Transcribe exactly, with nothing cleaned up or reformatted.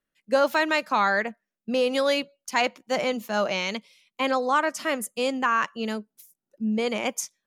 go find my card, manually type the info in. And a lot of times in that, you know, minute